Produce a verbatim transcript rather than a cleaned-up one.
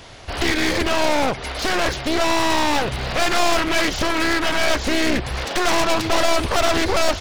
divino, celestial, enorme y sublime Messi, clava un balón maravilloso.